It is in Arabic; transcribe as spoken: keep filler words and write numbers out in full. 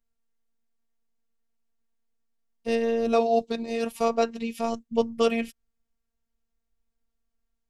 إيه لو اوبن اير فبدري فهتبقى الضرير.